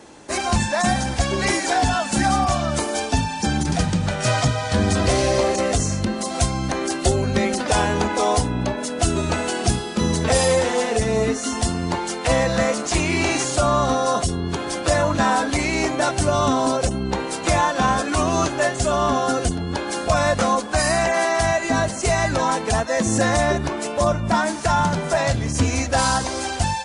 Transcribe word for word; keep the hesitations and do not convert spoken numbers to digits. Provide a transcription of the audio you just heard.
Por tanta felicidad.